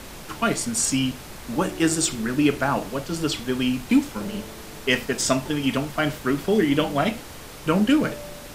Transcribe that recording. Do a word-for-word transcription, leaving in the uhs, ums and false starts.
twice and see, what is this really about? What does this really do for me? If it's something that you don't find fruitful or you don't like, don't do it.